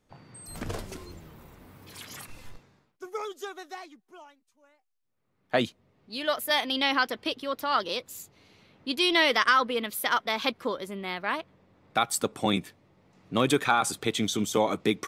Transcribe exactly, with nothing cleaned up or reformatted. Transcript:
The road's over there, you blind twit! Hey. You lot certainly know how to pick your targets. You do know that Albion have set up their headquarters in there, right? That's the point. Nigel Cass is pitching some sort of big